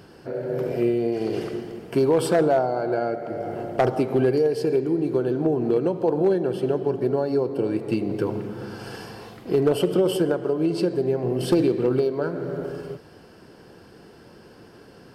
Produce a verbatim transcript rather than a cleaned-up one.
Eh, que goza la, la particularidad de ser el único en el mundo, no por bueno, sino porque no hay otro distinto. Eh, nosotros en la provincia teníamos un serio problema.